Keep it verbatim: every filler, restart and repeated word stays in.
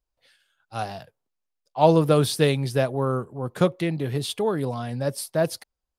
uh, all of those things that were, were cooked into his storyline. That's, that's